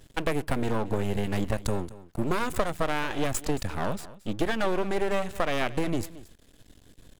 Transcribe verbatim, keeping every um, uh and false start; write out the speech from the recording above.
ndagika mirongo iri na ithatu kuma barabara ya State House ingira na urumirire bara ya Dennis